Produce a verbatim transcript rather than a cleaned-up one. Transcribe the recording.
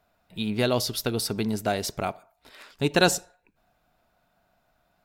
I wiele osób z tego sobie nie zdaje sprawy. No i teraz